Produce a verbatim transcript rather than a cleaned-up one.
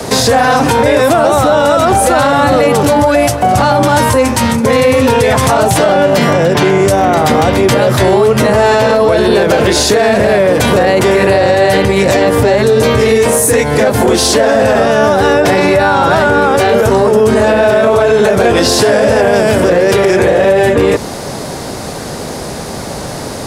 الشعب فصل زعلت واتقمصت من اللي حصل. يعني بخونها ولا بغشها، فاكراني قفلت السكة في وشها. يعني بخونها ولا بغشها،